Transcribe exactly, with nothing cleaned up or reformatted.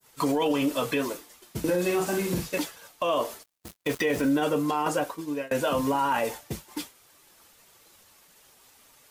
growing ability. Anything else I need to say? Oh, if there's another Mazaku that is alive,